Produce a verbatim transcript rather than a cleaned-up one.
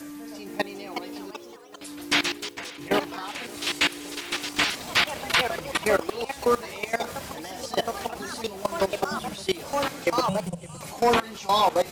Christine Penny nail right to the here, pop it. Here, a little squirt of air, and that's it. Every single one of those holes are sealed. Give it a quarter inch all right.